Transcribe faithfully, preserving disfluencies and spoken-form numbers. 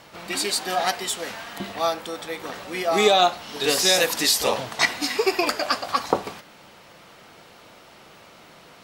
This is the artist way. One, two, three, go. We are, we are the, the safety store.